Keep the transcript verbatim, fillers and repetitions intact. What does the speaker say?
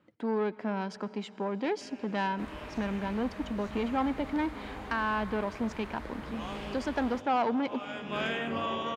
Tour k Scottish Borders, teda smerom k Anglicku, čo bolo tiež veľmi pekné, a do Roslinskej kaplnky. To sa tam dostala úplne...